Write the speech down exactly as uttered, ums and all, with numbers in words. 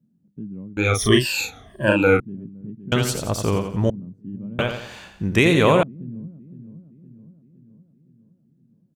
via Swish eller alltså månadsgivare. Det gör